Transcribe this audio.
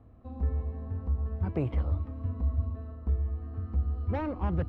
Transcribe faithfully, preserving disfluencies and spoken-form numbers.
A beetle. One of the